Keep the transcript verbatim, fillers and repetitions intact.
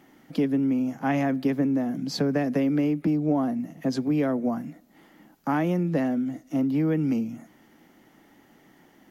given me, I have given them, so that they may be one as we are one, I in them and you in me,